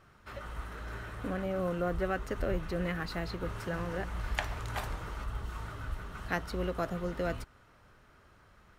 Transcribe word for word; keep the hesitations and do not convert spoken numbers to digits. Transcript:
মানে ও লজ্জা পাচ্ছে তো এর জন্য হাসাহাসি করছিলাম আমরা, খাচ্ছি বলে কথা বলতে পারছি।